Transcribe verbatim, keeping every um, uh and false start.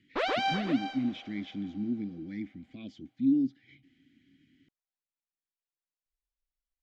The Clinton administration is moving away from fossil fuels